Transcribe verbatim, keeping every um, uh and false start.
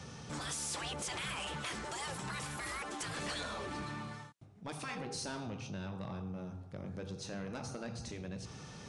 Plus sweet today at live preferred dot com. My favourite sandwich now that I'm uh, going vegetarian, that's the next two minutes.